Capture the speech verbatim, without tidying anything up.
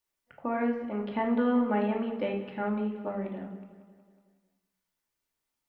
Headquarters in Kendall, Miami-Dade County, Florida.